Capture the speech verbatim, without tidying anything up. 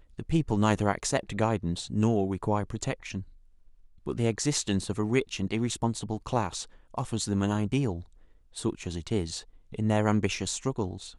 The people neither accept guidance nor require protection. But the existence of a rich and irresponsible class offers them an ideal, such as it is, in their ambitious struggles.